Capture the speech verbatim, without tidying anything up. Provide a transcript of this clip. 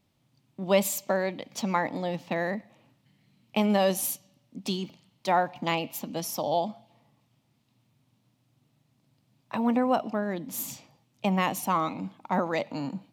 whispered to Martin Luther in those deep, dark nights of the soul. I wonder what words in that song are written